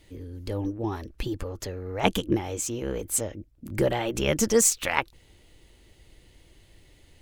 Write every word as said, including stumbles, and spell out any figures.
You don't want people to recognize you. It's a good idea to distract